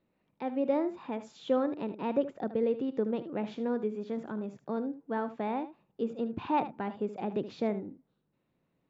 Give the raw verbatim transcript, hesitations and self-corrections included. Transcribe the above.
Evidence has shown an addict's ability to make rational decisions on his own welfare is impaired by his addiction